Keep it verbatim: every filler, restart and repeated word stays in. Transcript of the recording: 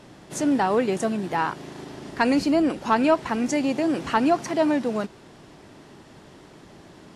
쯤 나올 예정입니다. 강릉시는 광역 방제기 등 방역 차량을 동원